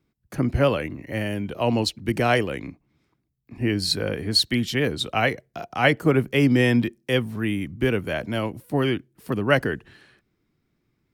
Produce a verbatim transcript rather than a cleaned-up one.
compelling and almost beguiling his uh, his speech is. I I could have amened every bit of that. Now, for for the record,